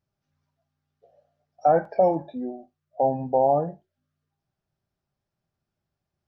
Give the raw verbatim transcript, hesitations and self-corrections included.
I told you, homeboy.